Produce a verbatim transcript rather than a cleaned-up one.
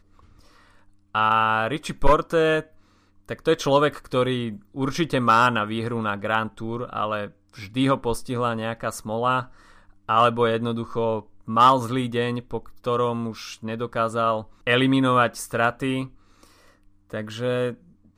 A Richie Porte, tak to je človek, ktorý určite má na výhru na Grand Tour, ale vždy ho postihla nejaká smola, alebo jednoducho mal zlý deň, po ktorom už nedokázal eliminovať straty. Takže